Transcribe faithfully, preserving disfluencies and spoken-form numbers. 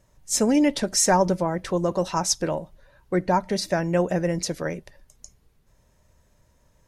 Selena took Saldivar to a local hospital, where doctors found no evidence of rape.